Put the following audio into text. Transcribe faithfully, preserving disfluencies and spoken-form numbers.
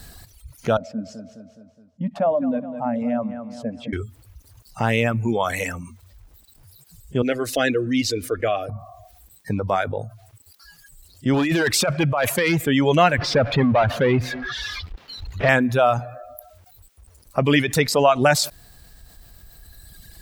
God says, you tell him that I am sent you. I am who I am. You'll never find a reason for God in the Bible. You will either accept it by faith or you will not accept him by faith. And uh, I believe it takes a lot less